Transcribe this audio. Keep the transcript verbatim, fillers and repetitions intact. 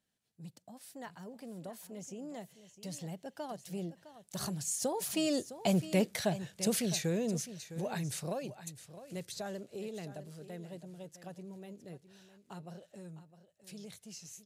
mit offenen Augen und offenen Sinnen durchs Leben geht, weil da kann man so viel entdecken, so viel Schönes, wo einem freut, nebst allem Elend, aber von dem reden wir jetzt gerade im Moment nicht. Aber ähm, vielleicht ist es